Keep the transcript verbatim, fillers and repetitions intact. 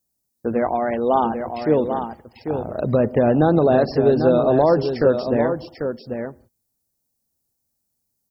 So there are a lot there of are children. A lot of children. Uh, but uh, nonetheless, but, uh, it was nonetheless, a, a large, church, a, a large church there.